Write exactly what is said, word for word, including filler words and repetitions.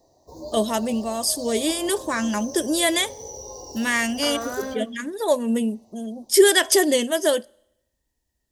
Ở Hòa Bình có suối nước khoáng nóng tự nhiên ấy, mà nghe nổi À, tiếng lắm rồi mà mình ừ, chưa đặt chân đến bao giờ.